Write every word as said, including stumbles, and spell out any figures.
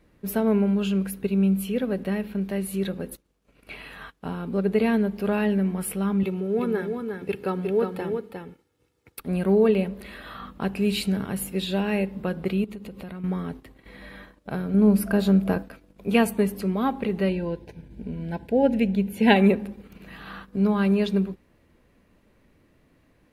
Тем самым мы можем экспериментировать, да, и фантазировать. Благодаря натуральным маслам лимона, лимона бергамота, бергамота, нероли отлично освежает, бодрит этот аромат. Ну, скажем так, ясность ума придает, на подвиги тянет. Ну а нежный